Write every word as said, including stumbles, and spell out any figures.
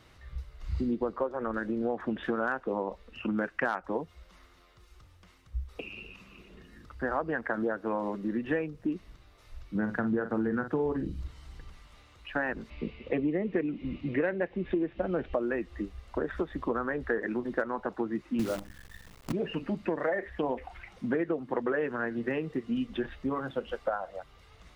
quindi qualcosa non ha di nuovo funzionato sul mercato, però abbiamo cambiato dirigenti, abbiamo cambiato allenatori, cioè è evidente il grande acquisto di quest'anno è Spalletti, questo sicuramente è l'unica nota positiva. Io su tutto il resto vedo un problema evidente di gestione societaria,